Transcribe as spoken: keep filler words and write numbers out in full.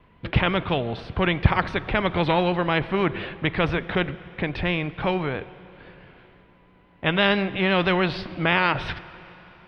chemicals, putting toxic chemicals all over my food because it could contain COVID. And then, you know, there was masks.